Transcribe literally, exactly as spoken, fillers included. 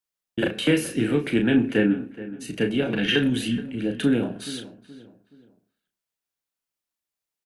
La pièce évoque les mêmes thèmes, c'est-à-dire la jalousie et la tolérance.